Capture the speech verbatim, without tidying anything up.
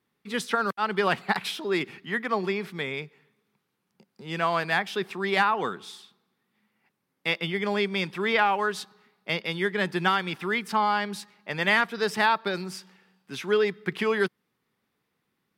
You just turn around and be like, actually, you're going to leave me, you know, in actually three hours. And, and you're going to leave me in three hours, and, and you're going to deny me three times. And then after this happens, this really peculiar